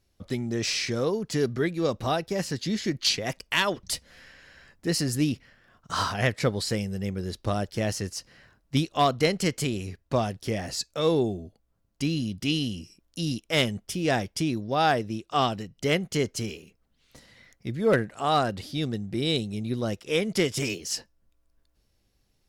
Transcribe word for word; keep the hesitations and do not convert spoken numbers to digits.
Interrupting this show to bring you a podcast that you should check out. This is the, oh, I have trouble saying the name of this podcast. It's the Audentity Podcast. O D D E N T I T Y, the Audentity. If you are an odd human being and you like entities,